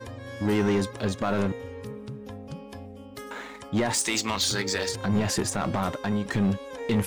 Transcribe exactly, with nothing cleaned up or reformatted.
really as, as bad as them. Yes, these monsters exist, and yes, it's that bad, and you can